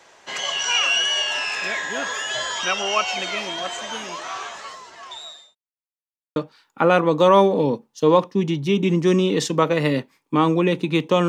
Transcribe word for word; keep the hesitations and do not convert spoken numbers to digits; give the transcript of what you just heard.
Yeah, good. Now we're watching the game. Watch the game. alarba garaw o so waktuji jeeɗiɗi joni e subaka he ma ngule kiki tolno